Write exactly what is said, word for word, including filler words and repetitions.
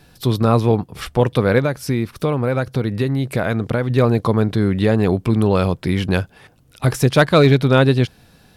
Tu s názvom V športovej redakcii, v ktorom redaktori denníka N pravidelne komentujú dianie uplynulého týždňa. Ak ste čakali, že tu nájdete